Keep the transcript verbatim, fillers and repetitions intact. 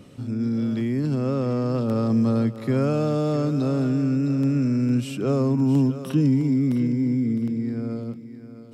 لها مكانا شرقيا.